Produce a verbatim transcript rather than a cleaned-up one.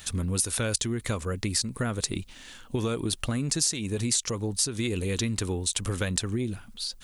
Boatman was the first to recover at decent gravity, although it was plain to see that he struggled severely at intervals to prevent a relapse.